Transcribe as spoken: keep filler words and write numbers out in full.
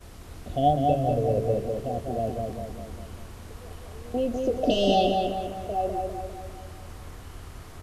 Needs to clean.